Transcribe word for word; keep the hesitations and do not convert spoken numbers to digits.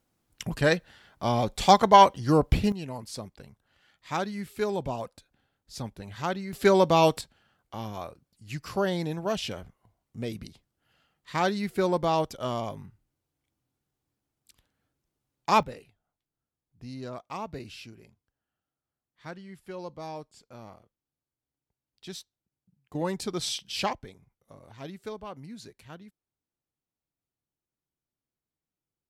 Okay. Uh, talk about your opinion on something. How do you feel about something? How do you feel about uh, Ukraine and Russia? Maybe. How do you feel about um, Abe, the uh, Abe shooting? How do you feel about uh, just going to the sh- shopping? Uh, how do you feel about music? How do you